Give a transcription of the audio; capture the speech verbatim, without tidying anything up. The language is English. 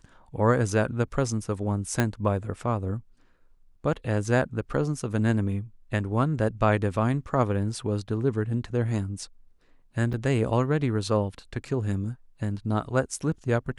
or as at the presence of one sent by their Father, but as at the presence of an enemy, and one that by divine providence was delivered into their hands. And they already resolved to kill him, and not let slip the opportunity